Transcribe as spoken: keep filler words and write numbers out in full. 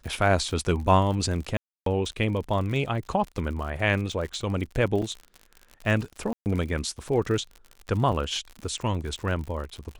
As fast as the bombs and cannonballs came upon me, I caught them in my hands like so many pebbles, and, throwing them against the fortress, demolished the strongest ramparts of the place.